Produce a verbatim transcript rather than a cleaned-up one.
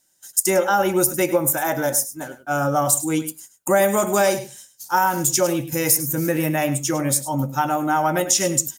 Steel Alley was the big one for Edlet uh, last week. Graham Rodway and Johnny Pearson, familiar names, join us on the panel. Now, I mentioned